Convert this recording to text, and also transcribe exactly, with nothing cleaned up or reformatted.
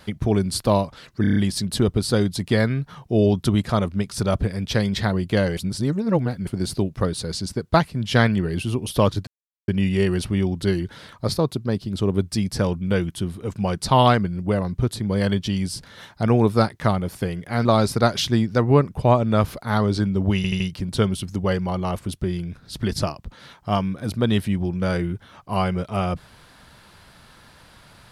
Paulin start releasing two episodes again, or do we kind of mix it up and change how we go? And so the original method for this thought process is that back in January, as we sort of started the new year, as we all do, I started making sort of a detailed note of, of my time and where I'm putting my energies and all of that kind of thing, and realised that actually there weren't quite enough hours in the week in terms of the way my life was being split up. Um, as many of you will know, I'm a uh,